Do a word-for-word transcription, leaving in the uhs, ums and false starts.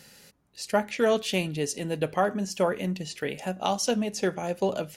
Structural changes in the department store industry have also made survival of